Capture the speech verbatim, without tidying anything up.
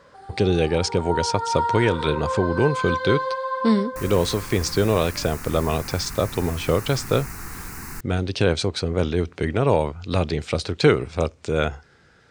åkeriägare ska våga satsa på eldrivna fordon fullt ut. Mm. Idag så finns det ju några exempel där man har testat och man kör tester. Men det krävs också en väldig utbyggnad av laddinfrastruktur för att eh,